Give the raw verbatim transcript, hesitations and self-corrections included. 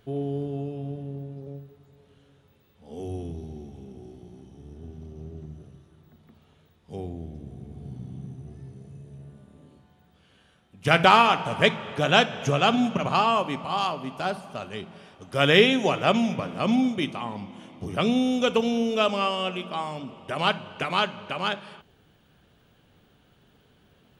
Oh, oh, oh. जटाट विग्गल ज्वलं प्रभाविपावितस्थले गले वलं बलंबितां भुजंगतुंगमालिकां डम डम डम